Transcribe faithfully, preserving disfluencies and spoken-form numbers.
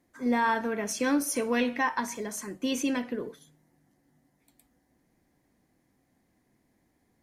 La adoración se vuelca hacia la Santísima Cruz.